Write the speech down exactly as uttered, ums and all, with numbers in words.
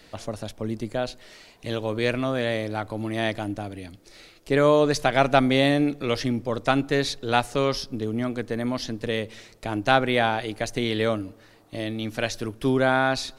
las fuerzas políticas, el Gobierno de la Comunidad de Cantabria. Quiero destacar también los importantes lazos de unión que tenemos entre Cantabria y Castilla y León, en infraestructuras,